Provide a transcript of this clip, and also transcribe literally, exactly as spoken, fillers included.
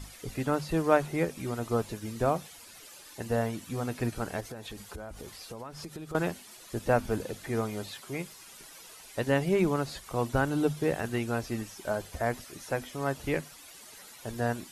If you don't see it right here, you want to go to Window, and then you want to click on Essential Graphics. So once you click on it, the tab will appear on your screen, and then here you want to scroll down a little bit, and then you're going to see this uh, text section right here, and then